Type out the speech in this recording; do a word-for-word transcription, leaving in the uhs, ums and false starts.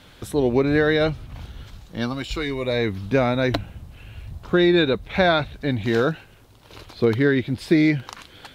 this little wooded area. And let me show you what I've done. I created a path in here. So here you can see